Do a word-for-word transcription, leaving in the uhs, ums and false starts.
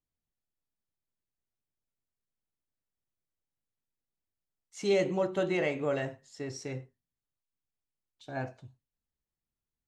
Sì, è molto di regole, sì, sì, certo.